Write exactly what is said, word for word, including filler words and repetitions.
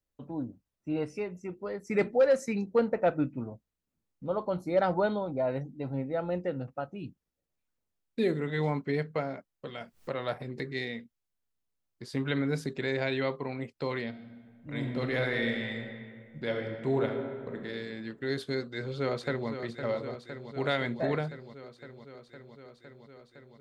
tuyo. Si, de cien- si, puede- si después de cincuenta capítulos no lo consideras bueno, ya de- definitivamente no es para ti. Sí, yo creo que One Piece es pa- para la, para la gente que, que simplemente se quiere dejar llevar por una historia, una historia Ujú. de, de aventura, porque yo creo que eso, de eso se va a hacer One Piece, la verdad. Pura aventura.